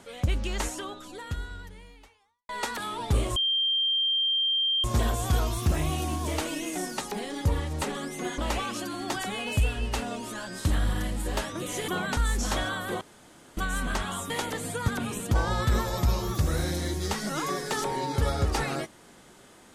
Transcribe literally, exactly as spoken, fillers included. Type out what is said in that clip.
It gets so cloudy. It's just those rainy days. Till a lifetime trying to wash them away. Till the sun comes out and shines again. Smile, smile, feel the sun.